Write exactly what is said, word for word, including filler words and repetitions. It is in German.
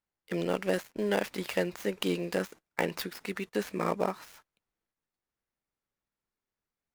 Im Nordwesten läuft die Grenze gegen das Einzugsgebiet des Marbachs.